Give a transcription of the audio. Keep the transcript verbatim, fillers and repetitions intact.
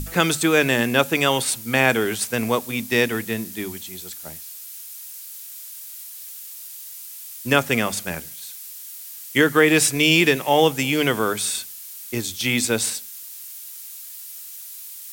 comes to an end, nothing else matters than what we did or didn't do with Jesus Christ. Nothing else matters. Your greatest need in all of the universe is Jesus